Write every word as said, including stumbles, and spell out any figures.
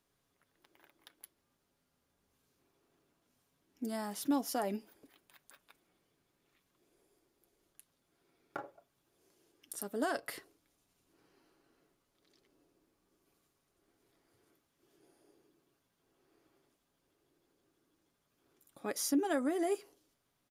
Yeah, smells the same. Let's have a look. Quite similar, really.